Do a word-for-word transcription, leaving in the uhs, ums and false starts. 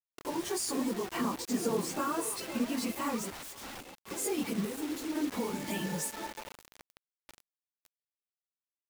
Ultra-soluble pouch dissolves fast and gives you fairies, so you can move on to more important things.